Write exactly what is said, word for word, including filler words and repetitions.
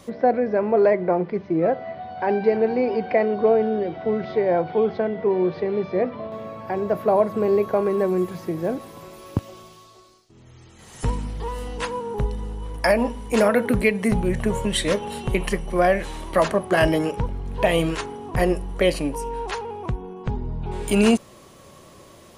Rooster resemble like donkey's ear, and generally it can grow in full sh- full sun to semi-shade, and the flowers mainly come in the winter season. And in order to get this beautiful shape, it requires proper planning, time and patience. In